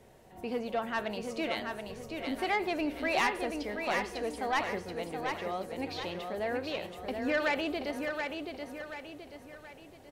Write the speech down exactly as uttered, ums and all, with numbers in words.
Because you don't have any because students. Have any students. Consider giving free Consider access giving to your free course to a select group of individuals in exchange for their review. If you're ready to dis- you're ready to dis- you're ready to dis- you're ready to dis-